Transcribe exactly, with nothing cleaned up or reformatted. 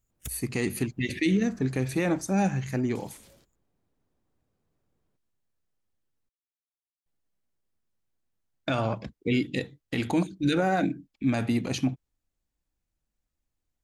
في كي... في الكيفية في الكيفية نفسها هيخليه يقف. اه ال... الكونسيبت ده بقى ما بيبقاش.